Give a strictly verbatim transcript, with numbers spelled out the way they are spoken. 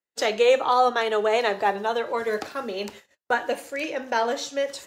I gave all of mine away and I've got another order coming, but the free embellishment